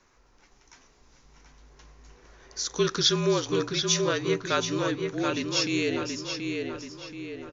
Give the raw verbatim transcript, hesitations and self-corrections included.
Сколько же можно убить человека одной пулей через?